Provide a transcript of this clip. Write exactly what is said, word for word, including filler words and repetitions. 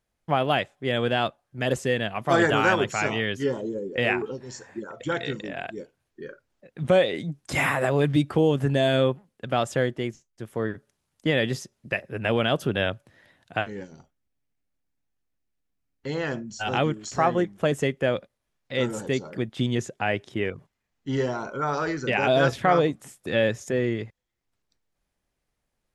for my life, you know, without medicine, and I'll probably oh, yeah, die no, in like five suck. years. Yeah, yeah, yeah. yeah. Like I said, yeah, objectively, yeah. yeah, yeah. But yeah, that would be cool to know about certain things before, you know, just that, that no one else would know. Uh, yeah. And like uh, I would probably saying, play safe though and oh, stick ahead, with Genius I Q. Yeah, no, I'll use it. Yeah, that, that's, that's probably prob- uh, stay.